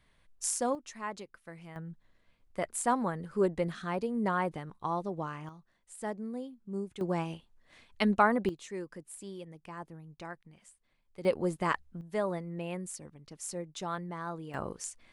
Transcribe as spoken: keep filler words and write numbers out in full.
So tragic for him that someone who had been hiding nigh them all the while suddenly moved away, and Barnaby True could see in the gathering darkness that it was that villain manservant of Sir John Malyoe's,